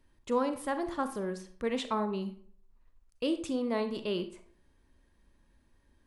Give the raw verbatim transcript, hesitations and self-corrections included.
Joined seventh Hussars, British Army. eighteen ninety-eight.